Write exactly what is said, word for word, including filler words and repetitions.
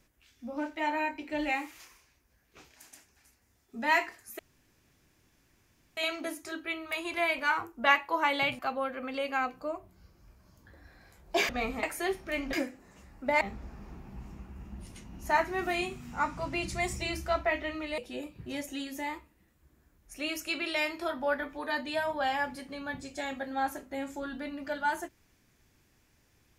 बहुत प्यारा आर्टिकल है। बैक सेम डिजिटल प्रिंट में ही रहेगा, बैक को हाईलाइट का बॉर्डर मिलेगा आपको में है सिर्फ प्रिंट बैक। साथ में भाई आपको बीच में स्लीव्स का पैटर्न मिलेगी। ये स्लीव्स हैं, स्लीव्स की भी लेंथ और बॉर्डर पूरा दिया हुआ है। आप जितनी मर्जी चाहे बनवा सकते हैं, फुल भी निकलवा सकते